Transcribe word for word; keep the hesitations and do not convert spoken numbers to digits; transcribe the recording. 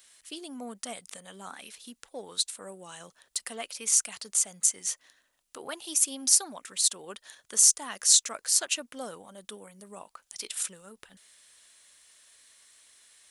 Feeling more dead than alive, he paused for a while to collect his scattered senses, but when he seemed somewhat restored, the stag struck such a blow on a door in the rock that it flew open.